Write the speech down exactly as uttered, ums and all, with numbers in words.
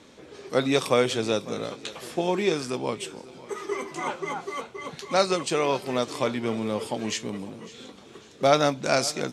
ولی یه خواهش ازت دارم، فوری ازدواج کن. نذار چراغ خونت خالی بمونه، خاموش بمونه. بعدم دست کرد